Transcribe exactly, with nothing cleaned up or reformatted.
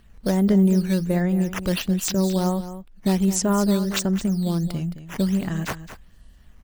Brandon knew her varying expressions so well that he saw there was something wanting, so he asked,